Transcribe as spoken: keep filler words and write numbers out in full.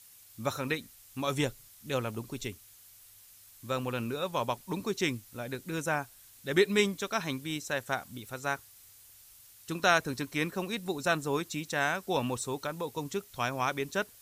và khẳng định mọi việc đều làm đúng quy trình. Và một lần nữa vỏ bọc đúng quy trình lại được đưa ra để biện minh cho các hành vi sai phạm bị phát giác. Chúng ta thường chứng kiến không ít vụ gian dối trí trá của một số cán bộ công chức thoái hóa biến chất